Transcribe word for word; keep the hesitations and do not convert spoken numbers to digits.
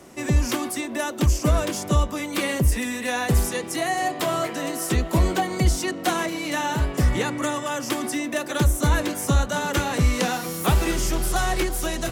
Вижу тебя душой, чтобы не терять все те годы, секундами считая. Я провожу тебя, красавица, до рая. Окрещу царицей.